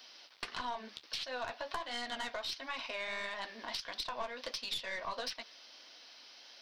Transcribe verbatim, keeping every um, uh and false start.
Um, so I put that in, and I brushed through my hair, and I scrunched out water with a t-shirt, all those things.